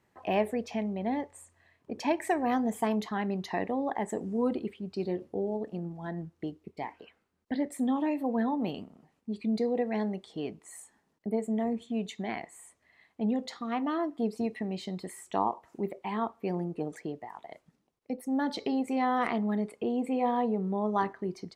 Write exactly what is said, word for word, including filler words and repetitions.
every ten minutes. It takes around the same time in total as it would if you did it all in one big day. But it's not overwhelming. You can do it around the kids. There's no huge mess. And your timer gives you permission to stop without feeling guilty about it. It's much easier, and when it's easier, you're more likely to do